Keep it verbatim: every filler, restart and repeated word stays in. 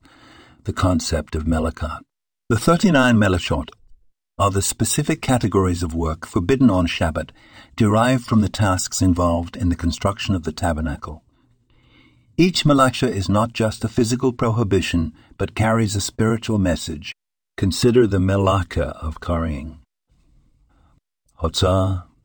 the concept of Melachot. The thirty-nine Melachot are the specific categories of work forbidden on Shabbat, derived from the tasks involved in the construction of the tabernacle. Each Melacha is not just a physical prohibition, but carries a spiritual message. Consider the Melacha of carrying. Hotzah,